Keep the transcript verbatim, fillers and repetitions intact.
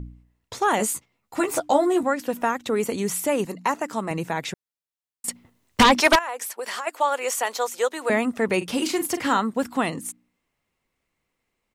Plus, Quince only works with factories that use safe and ethical manufacturing. Pack your bags with high-quality essentials you'll be wearing for vacations to come with Quince.